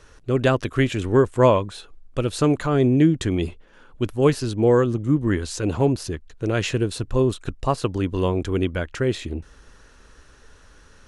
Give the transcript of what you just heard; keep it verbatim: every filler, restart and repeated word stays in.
No doubt the creatures were frogs, but of some kind new to me, with voices more lugubrious and homesick than I should have supposed could possibly belong to any Bactrician.